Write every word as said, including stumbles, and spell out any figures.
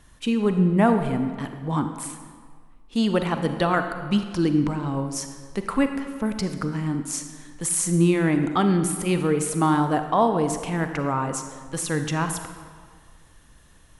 She would know him at once. He would have the dark, beetling brows, the quick, furtive glance, the sneering, unsavory smile that always characterized the Sir Jasper.